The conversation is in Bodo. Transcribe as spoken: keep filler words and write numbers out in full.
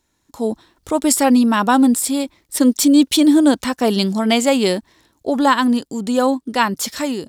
खौ प्रफेसारनि माबा मोनसे सोंथिनि फिन होनो थाखाय लिंहरनाय जायो, अब्ला आंनि उदैयाव गान्थि खायो।